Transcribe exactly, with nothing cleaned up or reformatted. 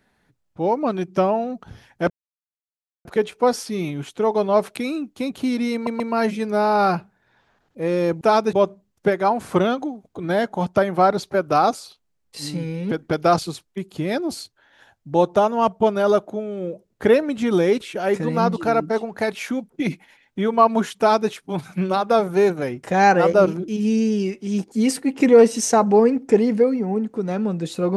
Pô, mano, então. É porque, tipo assim, o estrogonofe, quem, quem queria im- imaginar é, botar- bot- pegar um frango, né? Cortar em vários pedaços, em pe- Sim. pedaços pequenos, botar numa panela com creme de leite, aí do Creme nada o de cara pega leite. um ketchup e, e uma mostarda, tipo, nada a ver, velho. Cara, Nada a e, ver. e, e isso que criou esse sabor incrível e único, né, mano, do estrogonofe.